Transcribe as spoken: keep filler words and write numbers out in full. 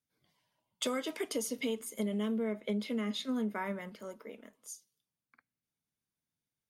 Georgia participates in a number of international environmental agreements.